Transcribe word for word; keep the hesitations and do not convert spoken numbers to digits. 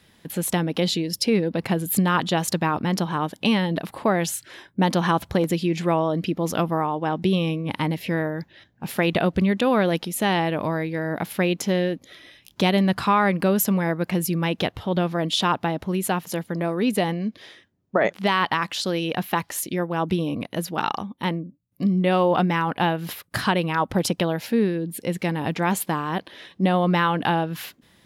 systemic issues too, because it's not just about mental health. And of course, mental health plays a huge role in people's overall well-being. And if you're afraid to open your door, like you said, or you're afraid to get in the car and go somewhere because you might get pulled over and shot by a police officer for no reason, right, that actually affects your well-being as well. And no amount of cutting out particular foods is going to address that. No amount of